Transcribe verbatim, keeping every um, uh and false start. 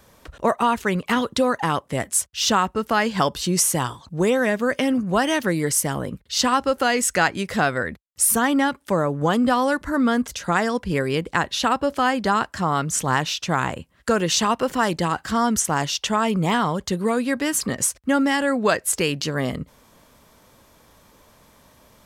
or offering outdoor outfits, Shopify helps you sell. Wherever and whatever you're selling, Shopify's got you covered. Sign up for a one dollar per month trial period at shopify.com slash try. Go to shopify.com slash try now to grow your business, no matter what stage you're in.